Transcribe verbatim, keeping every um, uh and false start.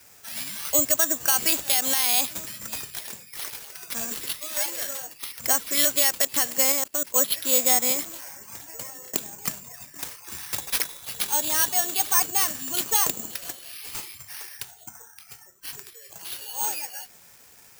उनके पास काफ़ी स्टेमिना है। हाँ। काफ़ी लोग यहाँ पे थक गए हैं पर कोशिश किए जा रहे हैं। और यहाँ पे उनके पार्टनर गुलशन